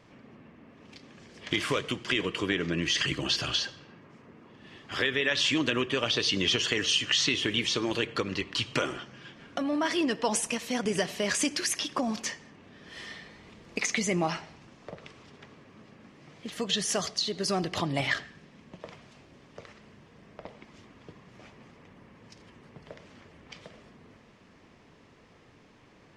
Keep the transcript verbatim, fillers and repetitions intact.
Il faut à tout prix retrouver le manuscrit, Constance. Révélation d'un auteur assassiné. Ce serait le succès. Ce livre se vendrait comme des petits pains. Mon mari ne pense qu'à faire des affaires. C'est tout ce qui compte. Excusez-moi. Il faut que je sorte. J'ai besoin de prendre l'air.